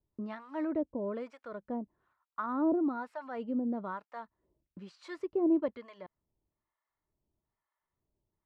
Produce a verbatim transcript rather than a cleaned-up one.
ഞങ്ങളുടെ കോളേജ് തുറക്കാൻ ആറ് മാസം വൈകുമെന്ന വാർത്ത വിശ്വസിക്കാനേ പറ്റുന്നില്ല.